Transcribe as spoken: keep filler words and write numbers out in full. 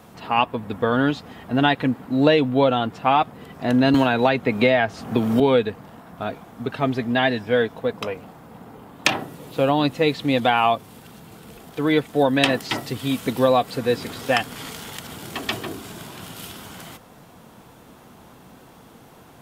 top of the burners, and then I can lay wood on top, and then when I light the gas, the wood uh, becomes ignited very quickly. So it only takes me about three or four minutes to heat the grill up to this extent.